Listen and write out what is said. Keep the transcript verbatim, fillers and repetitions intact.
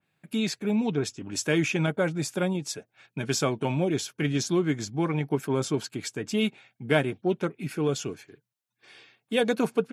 Какие искры мудрости, блистающие на каждой странице, написал Том Моррис в предисловии к сборнику философских статей «Гарри Поттер и философия». Я готов подписать